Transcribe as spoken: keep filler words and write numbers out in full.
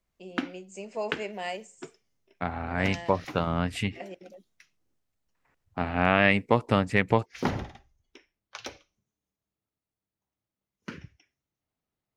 e me desenvolver mais Ah, é na importante. carreira. Ah, é importante, é importante.